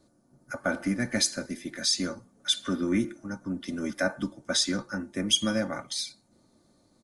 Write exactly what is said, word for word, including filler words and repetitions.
A partir d'aquesta edificació es produí una continuïtat d'ocupació en temps medievals.